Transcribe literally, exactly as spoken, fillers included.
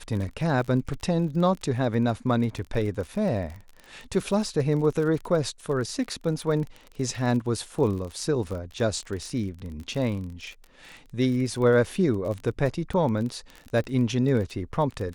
in a cab and pretend not to have enough money to pay the fare, to fluster him with a request for a sixpence when his hand was full of silver just received in change. These were a few of the petty torments that ingenuity prompted